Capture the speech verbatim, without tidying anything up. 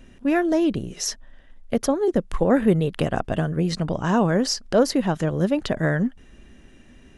We are ladies. It's only the poor who need get up at unreasonable hours, those who have their living to earn.